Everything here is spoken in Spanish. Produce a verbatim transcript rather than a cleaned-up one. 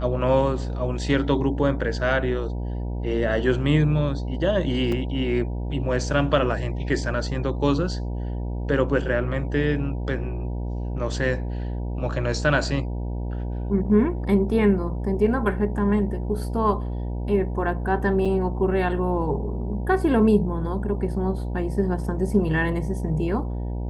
a, unos, a un cierto grupo de empresarios, eh, a ellos mismos y ya, y, y, y muestran para la gente que están haciendo cosas, pero pues realmente, pues, no sé, como que no es tan así. Ujú, entiendo, te entiendo perfectamente. Justo eh, por acá también ocurre algo casi lo mismo, ¿no? Creo que somos países bastante similares en ese sentido.